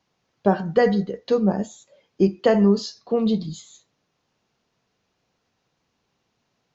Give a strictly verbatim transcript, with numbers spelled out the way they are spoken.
par David Thomas et Thanos Kondylis.